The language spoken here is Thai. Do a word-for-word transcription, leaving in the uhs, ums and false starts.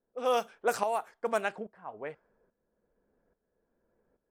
เออแล้วเขาอ่ะก็มานัดคุกเข่าเว้ย